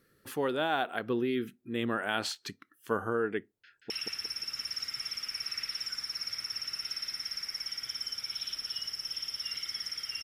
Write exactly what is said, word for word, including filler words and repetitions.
Before that, I believe Namor asked to, for her to...